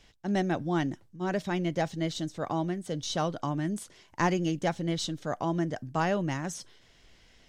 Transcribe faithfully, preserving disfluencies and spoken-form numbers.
Amendment one, modifying the definitions for almonds and shelled almonds, adding a definition for almond biomass